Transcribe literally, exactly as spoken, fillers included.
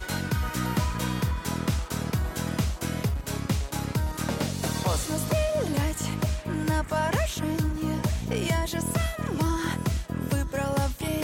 Поздно стрелять на поражение, я же сама